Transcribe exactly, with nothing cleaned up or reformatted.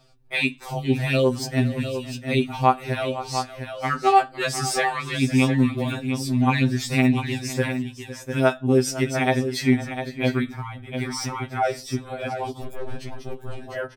Eight cold hills and eight hot hills are not necessarily the only ones. My understanding is that that list gets added to every time it gets sanitized to a local village where